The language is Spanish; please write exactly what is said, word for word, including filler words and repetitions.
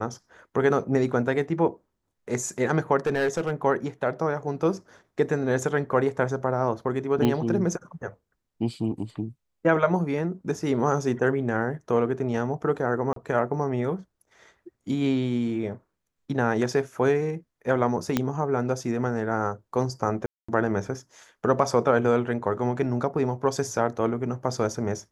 Porque no, me di cuenta que tipo, es, era mejor tener ese rencor y estar todavía juntos que tener ese rencor y estar separados. Porque tipo, teníamos tres Ujú, meses ya. ujú, ujú. Y hablamos bien, decidimos así terminar todo lo que teníamos, pero quedar como, quedar como amigos. Y, y nada, ya se fue, hablamos, seguimos hablando así de manera constante un par de meses, pero pasó otra vez lo del rencor, como que nunca pudimos procesar todo lo que nos pasó ese mes.